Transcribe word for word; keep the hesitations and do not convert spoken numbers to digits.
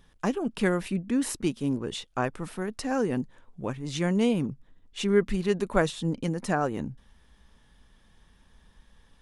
I don't care if you do speak English. I prefer Italian. What is your name? She repeated the question in Italian.